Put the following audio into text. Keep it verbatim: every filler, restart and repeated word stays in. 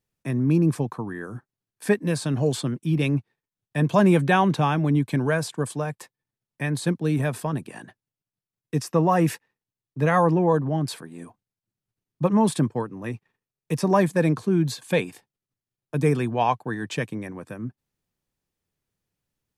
and meaningful career, fitness and wholesome eating, and plenty of downtime when you can rest, reflect, and simply have fun again. It's the life that our Lord wants for you. But most importantly, it's a life that includes faith, a daily walk where you're checking in with Him,